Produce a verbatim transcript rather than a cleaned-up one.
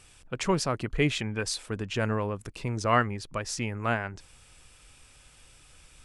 A choice occupation this for the general of the king's armies by sea and land.